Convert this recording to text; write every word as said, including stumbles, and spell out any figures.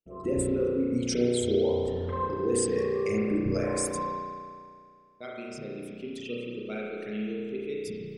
Definitely be transformed, listen, and be blessed. That being said, if you came to church with the Bible, can you pick it?